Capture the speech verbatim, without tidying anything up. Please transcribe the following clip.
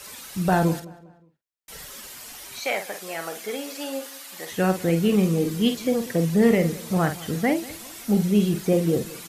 Баров. Шефът няма грижи, защото един енергичен, кадърен млад човек му движи целият